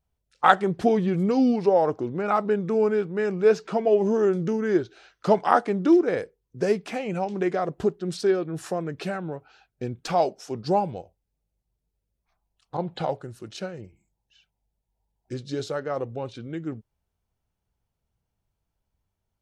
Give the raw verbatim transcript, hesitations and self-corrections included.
I can pull you news articles. Man, I've been doing this, man. Let's come over here and do this. Come, I can do that. They can't, homie. They got to put themselves in front of the camera and talk for drama. I'm talking for change. It's just I got a bunch of niggas